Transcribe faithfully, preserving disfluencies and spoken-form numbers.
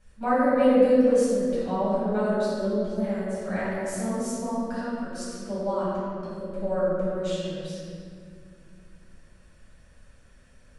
Margaret made a good listener to all her mother's little plans for adding some small comforts to the lot of the poorer parishioners.